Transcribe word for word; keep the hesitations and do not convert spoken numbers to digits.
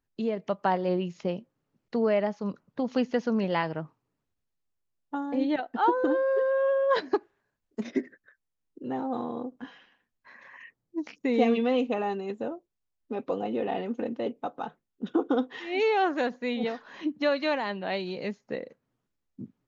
Y el papá le dice, tú eras un, tú fuiste su milagro. Ay. Y yo, ¡ah! No. Sí. Si a mí me dijeran eso, me pongo a llorar enfrente del papá. Sí, o sea, sí, yo, yo llorando ahí, este,